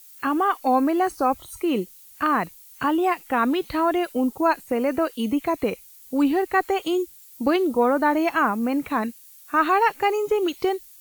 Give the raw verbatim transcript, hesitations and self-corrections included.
ᱟᱢᱟᱜ ᱚᱢᱮᱞᱟ soft skill ᱟᱨ ᱟᱞᱮᱭᱟᱜ ᱠᱟᱹᱢᱤ ᱴᱷᱟᱶ ᱨᱮ ᱩᱱᱠᱩᱣᱟᱜ ᱥᱮᱞᱮᱫᱚᱜ ᱤᱫᱤ ᱠᱟᱛᱮ ᱩᱭᱦᱟᱹᱨ ᱠᱟᱛᱮ ᱤᱧ ᱵᱟᱹᱧ ᱜᱚᱲᱚ ᱫᱟᱲᱮᱭᱟᱜᱼᱟ, ᱢᱮᱱᱠᱷᱟᱱ ᱦᱟᱦᱟᱲᱟᱜ ᱠᱟᱹᱱᱟᱹᱧ ᱡᱮ ᱢᱤᱫᱴᱟᱝ